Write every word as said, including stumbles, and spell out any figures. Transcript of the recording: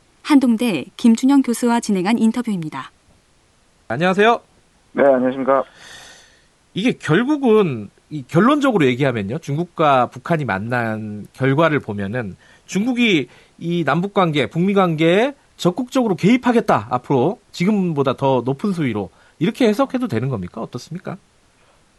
한동대 김준영 교수와 진행한 인터뷰입니다. 안녕하세요. 네, 안녕하십니까. 이게 결국은 이 결론적으로 얘기하면요, 중국과 북한이 만난 결과를 보면은 중국이 이 남북 관계, 북미 관계에 적극적으로 개입하겠다, 앞으로 지금보다 더 높은 수위로, 이렇게 해석해도 되는 겁니까? 어떻습니까?